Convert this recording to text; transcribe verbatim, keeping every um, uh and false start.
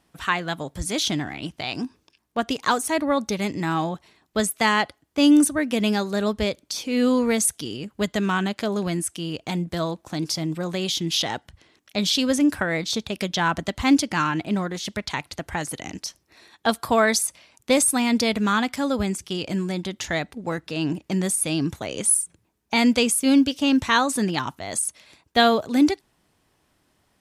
high-level position or anything. What the outside world didn't know was that things were getting a little bit too risky with the Monica Lewinsky and Bill Clinton relationship, and she was encouraged to take a job at the Pentagon in order to protect the president. Of course, this landed Monica Lewinsky and Linda Tripp working in the same place. And they soon became pals in the office, though Linda